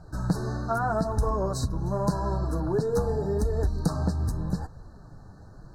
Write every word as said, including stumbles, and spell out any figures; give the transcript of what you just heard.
I lost along the way.